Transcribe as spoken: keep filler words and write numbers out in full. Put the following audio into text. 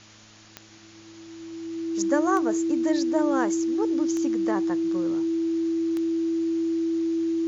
ждала вас и дождалась, вот бы всегда так было.